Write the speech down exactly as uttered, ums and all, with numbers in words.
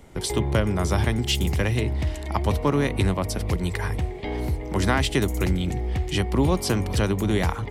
vstupem na zahraniční trhy a podporuje inovace v podnikání. Možná ještě doplním, že průvodcem pořadu budu já,